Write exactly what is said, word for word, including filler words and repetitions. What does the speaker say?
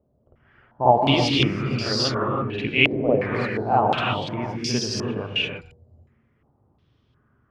Maltese teams are limited to eight players without Maltese citizenship.